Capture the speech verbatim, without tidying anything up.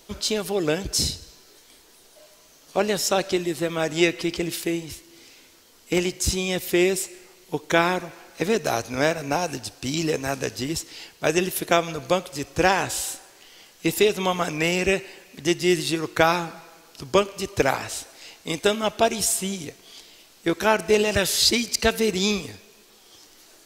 não tinha volante. Olha só aquele Zé Maria, o que, que ele fez? Ele tinha, fez o carro, é verdade, não era nada de pilha, nada disso, mas ele ficava no banco de trás e fez uma maneira de dirigir o carro do banco de trás. Então não aparecia. E o carro dele era cheio de caveirinha.